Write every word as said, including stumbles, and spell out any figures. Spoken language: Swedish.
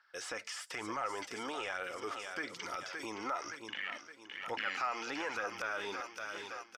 sex timmar, om inte mer, av uppbyggnad innan. Och att handlingen där, där inne, där inne